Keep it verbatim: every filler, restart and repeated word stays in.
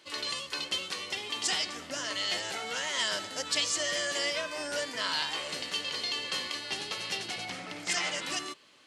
Take a running around, chasing every night.